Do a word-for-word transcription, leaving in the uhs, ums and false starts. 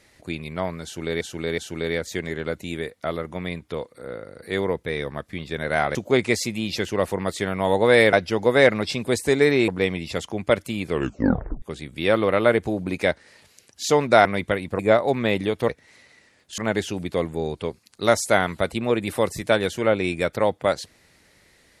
quindi non sulle, sulle, sulle reazioni relative all'argomento eh, europeo, ma più in generale su quel che si dice sulla formazione del nuovo governo, raggio governo, cinque Stelle, i problemi di ciascun partito, così via. Allora, la Repubblica, sondano i partiti, o meglio, tornare subito al voto. La Stampa, timori di Forza Italia sulla Lega, troppa